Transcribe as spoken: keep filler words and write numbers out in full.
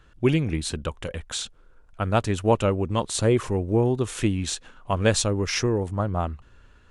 "Willingly," said Doctor X, "and that is what I would not say for a world of fees, unless I were sure of my man."